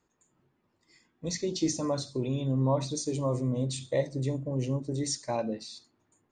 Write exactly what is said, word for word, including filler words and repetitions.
Um skatista masculino mostra seus movimentos perto de um conjunto de escadas.